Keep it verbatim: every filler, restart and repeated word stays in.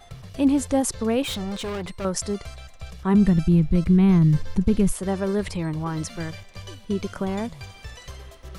In his desperation, George boasted, "I'm gonna be a big man, the biggest that ever lived here in Winesburg," he declared.